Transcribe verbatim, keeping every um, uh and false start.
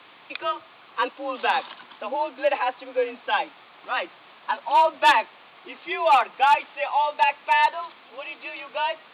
kicker and pull back. The whole blade has to be going inside, right? And all back. If you are guys say all back paddle, what do you do, you guys?